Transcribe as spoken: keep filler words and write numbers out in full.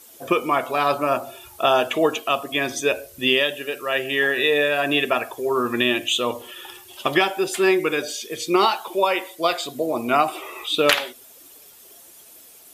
put my plasma uh, torch up against the, the edge of it right here. Yeah, I need about a quarter of an inch. So I've got this thing, but it's it's not quite flexible enough. So